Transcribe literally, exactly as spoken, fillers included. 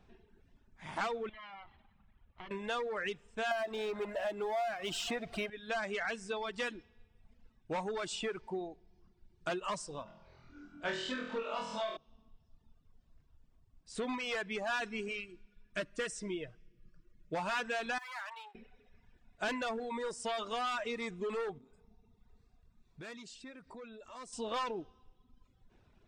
حول النوع الثاني من أنواع الشرك بالله عز وجل، وهو الشرك الأصغر. الشرك الأصغر سمي بهذه التسمية، وهذا لا يعني أنه من صغائر الذنوب، بل الشرك الأصغر